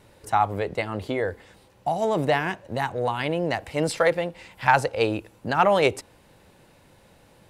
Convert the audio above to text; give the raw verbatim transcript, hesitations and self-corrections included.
Top of it down here. All of that, that lining, that pinstriping, has a not only a